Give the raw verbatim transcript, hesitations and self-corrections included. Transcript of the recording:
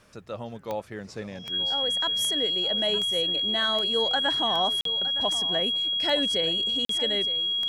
At the home of golf here in Saint Andrews. Oh, it's absolutely amazing. Now, your other half, possibly, Cody, he's going to